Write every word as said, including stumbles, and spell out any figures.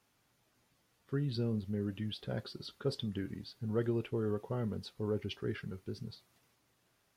Free zones may reduce taxes, custom duties, and regulatory requirements for registration of business.